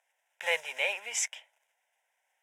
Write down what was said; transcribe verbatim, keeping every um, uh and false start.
Skandinavisk